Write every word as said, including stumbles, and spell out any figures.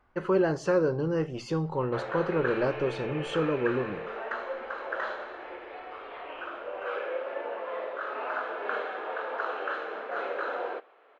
Este fue lanzado en una edición con los cuatro relatos en un solo volumen.